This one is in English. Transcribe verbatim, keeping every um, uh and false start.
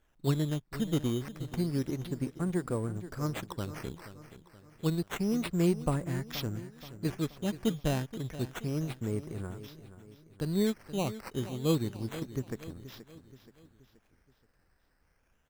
when an activity is continued into the undergoing of consequences, when the change made by action is reflected back into a change made in us, the mere flux is loaded with significance.